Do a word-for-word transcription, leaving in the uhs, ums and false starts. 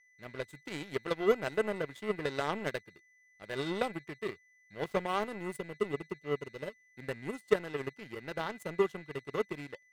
நம்மளை சுத்தி எவ்வளவோ நல்ல நல்ல விஷயங்கள் எல்லாம் நடக்குது. அதெல்லாம் விட்டுட்டு மோசமான நியூஸை மட்டும் எடுத்து போடுறதுல இந்த நியூஸ் சேனல்களுக்கு என்னதான் சந்தோஷம் கிடைக்குதோ தெரியல.